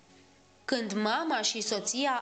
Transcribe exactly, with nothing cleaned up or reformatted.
Când mama și soția